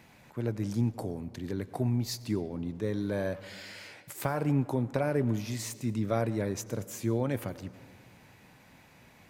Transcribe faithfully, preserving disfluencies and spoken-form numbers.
quella degli incontri, delle commistioni, del far incontrare musicisti di varia estrazione, fargli